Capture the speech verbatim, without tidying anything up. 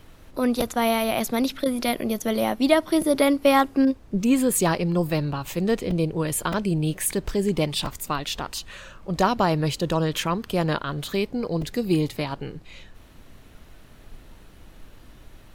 Und jetzt war er ja erstmal nicht Präsident und jetzt will er ja wieder Präsident werden. Dieses Jahr im November findet in den U S A die nächste Präsidentschaftswahl statt. Und dabei möchte Donald Trump gerne antreten und gewählt werden.